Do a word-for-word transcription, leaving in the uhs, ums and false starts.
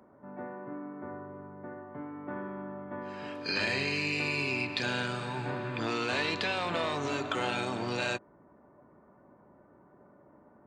Lay down, lay down on the ground.